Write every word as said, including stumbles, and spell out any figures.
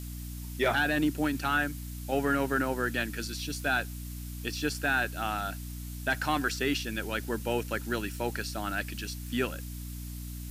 Yeah. At any point in time, over and over and over again, because it's just that, it's just that, uh, that conversation that like we're both like really focused on. I could just feel it.